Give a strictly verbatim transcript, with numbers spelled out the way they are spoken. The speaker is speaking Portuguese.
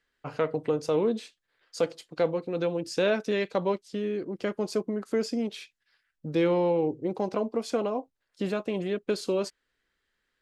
marcar com o plano de saúde. Só que, tipo, acabou que não deu muito certo, e aí acabou que o que aconteceu comigo foi o seguinte: deu encontrar um profissional que já atendia pessoas